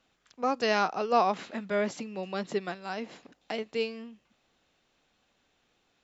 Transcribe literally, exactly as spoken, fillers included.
Well, there are a lot of embarrassing moments in my life. I think